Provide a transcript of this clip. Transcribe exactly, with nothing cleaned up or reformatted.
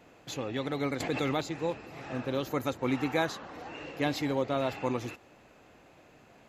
Yo creo que el respeto es básico entre dos fuerzas políticas que han sido votadas por los